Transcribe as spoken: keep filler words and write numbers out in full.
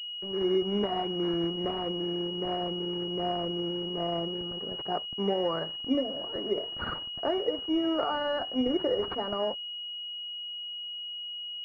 Nanny, nanny, nanny, nanny, nanny. What do I got? More. More, yeah. Alright, if you are new to this channel,